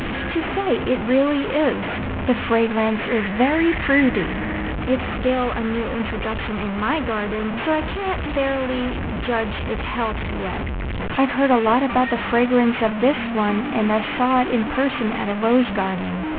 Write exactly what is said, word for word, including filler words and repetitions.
to say, it really is. The fragrance is very fruity. It's still a new introduction in my garden, so I can't fairly judge its health yet. I've heard a lot about the fragrance of this one, and I saw it in person at a rose garden.